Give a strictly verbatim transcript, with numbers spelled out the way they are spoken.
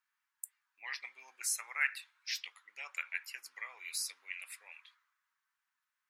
Можно было бы соврать, что когда-то отец брал ее с собой на фронт.